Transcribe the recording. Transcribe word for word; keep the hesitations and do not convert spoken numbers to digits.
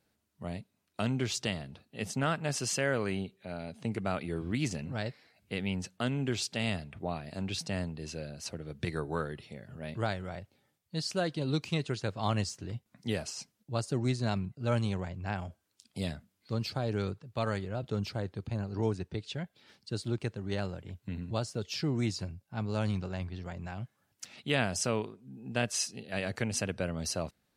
right? Understand. It's not necessarily uh, think about your reason. Right. It means understand why. Understand is a sort of a bigger word here, right? Right, right. It's like you know, looking at yourself honestly. Yes. What's the reason I'm learning it right now? Yeah. Don't try to butter it up. Don't try to paint a rosy picture. Just look at the reality. Mm-hmm. What's the true reason I'm learning the language right now? Yeah, so that's, I, I couldn't have said it better myself.